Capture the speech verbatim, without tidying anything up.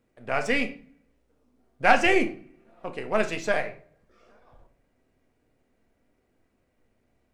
Does he? Does he? Okay, what does he say?